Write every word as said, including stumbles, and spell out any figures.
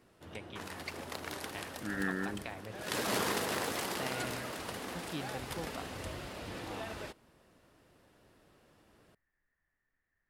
จะกินนะออกร่างกายไม่ได้แต่ถ้ากินเป็นพวกแบบ